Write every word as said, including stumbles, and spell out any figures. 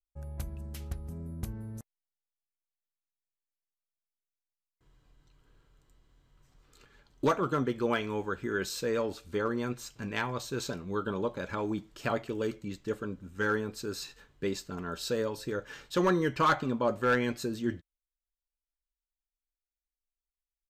What we're going to be going over here is sales variance analysis, and we're going to look at how we calculate these different variances based on our sales here. So when you're talking about variances, you're